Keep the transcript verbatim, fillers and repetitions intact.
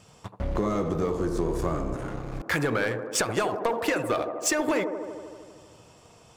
怪不得会做饭呢。看见没？想要当骗子，先会。